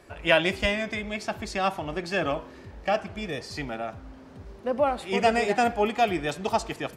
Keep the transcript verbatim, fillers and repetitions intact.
Η αλήθεια είναι ότι με έχεις αφήσει άφωνο, δεν ξέρω. Κάτι πήρες σήμερα. Δεν μπορώ να σου πω. Ήτανε, ήτανε πολύ καλή ιδέα, δεν το είχα σκεφτεί αυτό.